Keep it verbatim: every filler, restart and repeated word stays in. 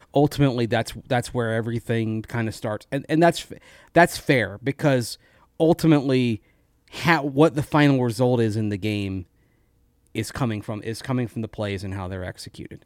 ultimately that's that's where everything kind of starts, and and that's that's fair because ultimately, how what the final result is in the game is coming from is coming from the plays and how they're executed.